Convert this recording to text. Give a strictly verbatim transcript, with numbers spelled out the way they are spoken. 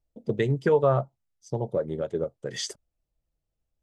ちょっと勉強がその子は苦手だったりした。